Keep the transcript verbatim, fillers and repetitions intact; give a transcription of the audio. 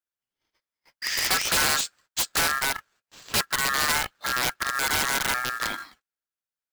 Sociedad estándar fue probada en la primera guerra mundial.